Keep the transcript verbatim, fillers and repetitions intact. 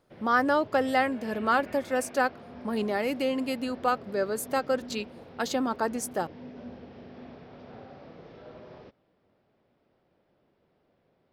मानव कल्याण धर्मार्थ ट्रस्टाक म्हयन्याळी देणगी दिवपाक वेवस्था करची अशें म्हाका दिसता.